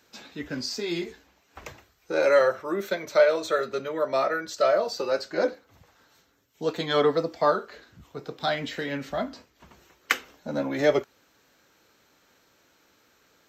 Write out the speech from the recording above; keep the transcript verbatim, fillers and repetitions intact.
You can see that our roofing tiles are the newer modern style, so that's good. Looking out over the park with the pine tree in front. And then we have a